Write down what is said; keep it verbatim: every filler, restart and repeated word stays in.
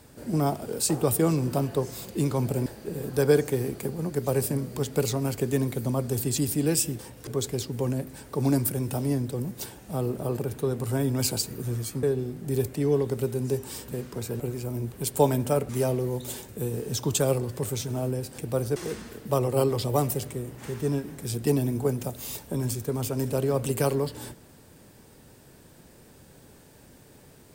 Una situación un tanto incomprensible de ver que, que, bueno, que parecen pues, personas que tienen que tomar decisiones difíciles y pues, que supone como un enfrentamiento, ¿no? al, al resto de personas, y no es así. Es decir, el directivo lo que pretende eh, pues, precisamente es fomentar diálogo, eh, escuchar a los profesionales, que parece valorar los avances que, que, tienen, que se tienen en cuenta en el sistema sanitario, aplicarlos.